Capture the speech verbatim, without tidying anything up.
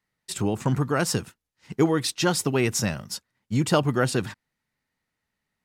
tool from Progressive. It works just the way it sounds. You tell Progressive